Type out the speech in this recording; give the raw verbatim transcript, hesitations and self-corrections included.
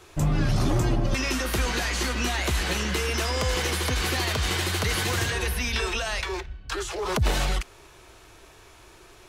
This what a legacy look like. This what a